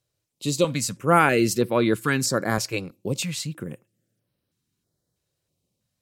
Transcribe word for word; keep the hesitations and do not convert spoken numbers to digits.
Just don't be surprised if all your friends start asking, "What's your secret?"